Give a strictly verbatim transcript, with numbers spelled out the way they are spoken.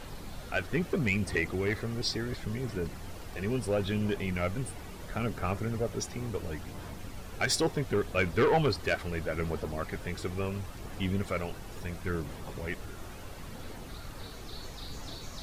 I think the main takeaway from this series for me is that Anyone's Legend, you know, I've been kind of confident about this team, but like, I still think they're like they're almost definitely better than what the market thinks of them, even if I don't think they're quite